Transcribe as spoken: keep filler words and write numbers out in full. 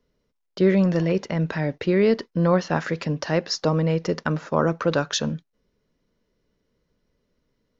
During the Late Empire period, North African types dominated amphora production.